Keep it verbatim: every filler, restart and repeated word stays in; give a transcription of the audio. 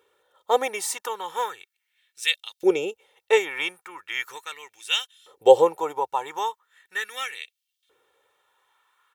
আমি নিশ্চিত নহয় যে আপুনি এই ঋণটোৰ দীৰ্ঘকালৰ বোজা বহন কৰিব পাৰিব নে নোৱাৰে।